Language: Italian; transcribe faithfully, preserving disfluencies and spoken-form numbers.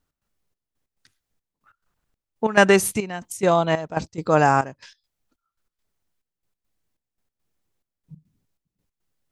Una destinazione particolare.